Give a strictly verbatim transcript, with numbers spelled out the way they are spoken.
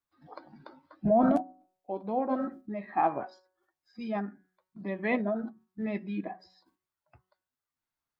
Mono odoron ne havas, sian devenon ne diras.